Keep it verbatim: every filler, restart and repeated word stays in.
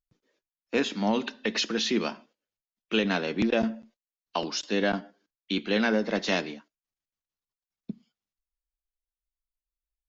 És molt expressiva, plena de vida, austera i plena de tragèdia.